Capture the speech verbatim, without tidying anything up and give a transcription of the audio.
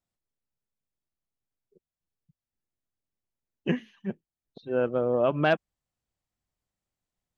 चलो अब मैं।